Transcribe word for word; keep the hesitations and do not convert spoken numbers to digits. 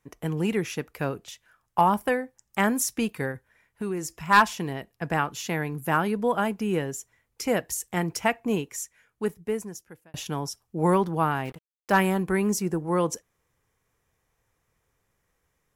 and leadership coach, author, and speaker who is passionate about sharing valuable ideas, tips, and techniques with business professionals worldwide. Diane brings you the world's